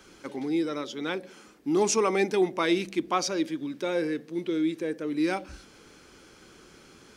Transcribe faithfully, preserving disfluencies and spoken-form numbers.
La comunidad internacional no solamente a un país que pasa dificultades desde el punto de vista de estabilidad,